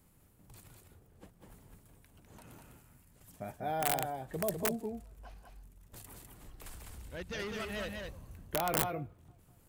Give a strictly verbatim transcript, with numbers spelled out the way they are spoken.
Haha. Come on, come on. Right there, he's on hit. Got him. Got him.